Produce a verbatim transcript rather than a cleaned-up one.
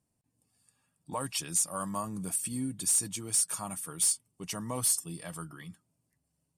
Larches are among the few deciduous conifers which are mostly evergreen.